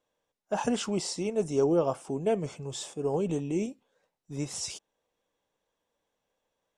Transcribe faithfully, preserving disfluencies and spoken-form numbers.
Aḥric wis sin ad yawi ɣef unamek n usefru ilelli deg tsekla.